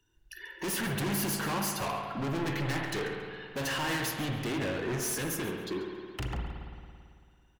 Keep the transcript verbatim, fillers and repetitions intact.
This reduces crosstalk within the connector that higher speed data is sensitive to.